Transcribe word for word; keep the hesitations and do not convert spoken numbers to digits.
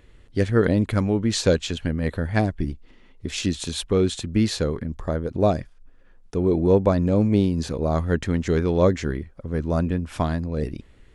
Yet her income will be such as may make her happy, if she is disposed to be so in private life, though it will by no means allow her to enjoy the luxury of a London fine lady.